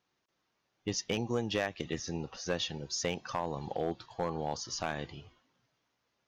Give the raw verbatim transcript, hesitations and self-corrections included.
His England jacket is in the possession of Saint Columb Old Cornwall Society.